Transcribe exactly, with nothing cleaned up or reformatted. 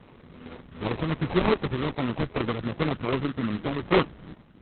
La razón oficial que se dio a conocer por Gobernación a través del comunicado fue